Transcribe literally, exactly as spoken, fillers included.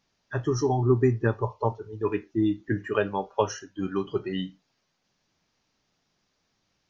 a toujours englobé d'importantes minorités culturellement proches de l'autre pays.